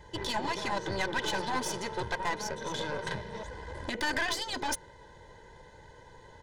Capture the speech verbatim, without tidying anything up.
Охи, вот у меня дочь сейчас дома сидит, вот такая вся тоже. Это ограждение